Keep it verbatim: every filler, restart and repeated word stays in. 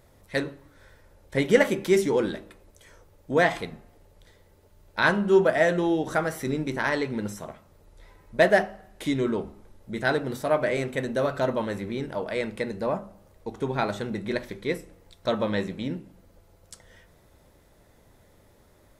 حلو. فيجي لك الكيس يقول لك واحد عنده بقاله خمس سنين بيتعالج من الصرع، بدا كينولون بيتعالج من الصرع بايا كان الدواء، كاربامازيبين او ايا كان الدواء، اكتبها علشان بتجيلك في الكيس، كاربامازيبين